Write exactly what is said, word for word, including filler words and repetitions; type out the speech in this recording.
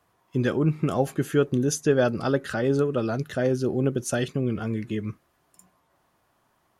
In der unten aufgeführten Liste werden alle Kreise oder Landkreise ohne Bezeichnungen angegeben.